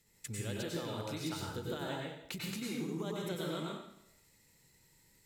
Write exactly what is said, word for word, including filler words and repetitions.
मीराच्या गावातली शांतता कितली उर्बा दिता जाणा.